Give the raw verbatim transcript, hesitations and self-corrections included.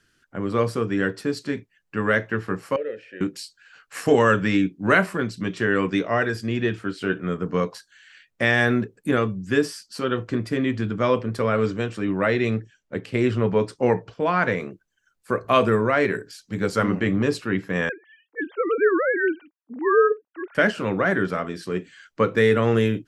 I was also the artistic director for photo shoots for the reference material the artist needed for certain of the books. And, you know, this sort of continued to develop until I was eventually writing occasional books or plotting for other writers, because I'm a big mystery fan. And some of their writers were professional writers, obviously, but they had only